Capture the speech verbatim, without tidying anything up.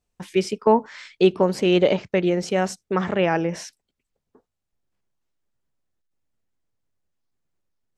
físico y conseguir experiencias más reales.